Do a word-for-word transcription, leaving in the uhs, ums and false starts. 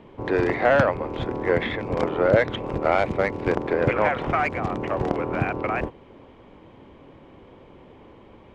The Harriman suggestion was excellent. I think that... Uh, we have Saigon trouble with that, but I...